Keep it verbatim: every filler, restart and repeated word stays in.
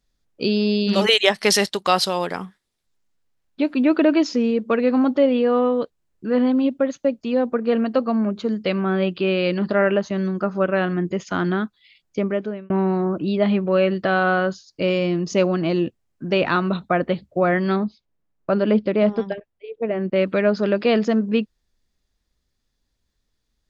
¿Vos Y dirías que ese es tu caso ahora? yo, yo creo que sí, porque como te digo, desde mi perspectiva, porque él me tocó mucho el tema de que nuestra relación nunca fue realmente sana, siempre tuvimos idas y vueltas, eh, según él, de ambas partes cuernos, cuando la historia es Ujú. totalmente diferente, pero solo que él se